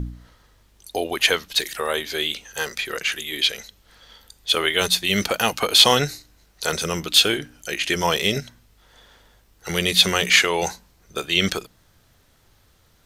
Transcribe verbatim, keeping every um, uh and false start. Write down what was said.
or whichever particular A V amp you're actually using. So we go into the input output assign, down to number two, H D M I in, and we need to make sure that the input